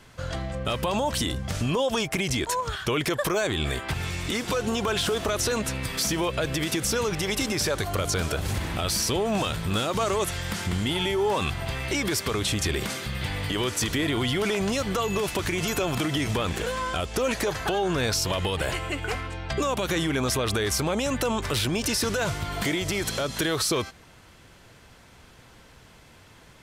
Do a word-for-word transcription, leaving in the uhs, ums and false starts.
А помог ей новый кредит, только правильный. И под небольшой процент, всего от девяти целых девяти десятых процента. А сумма, наоборот, миллион. И без поручителей. И вот теперь у Юли нет долгов по кредитам в других банках, а только полная свобода. Ну а пока Юля наслаждается моментом, жмите сюда. Кредит от трёхсот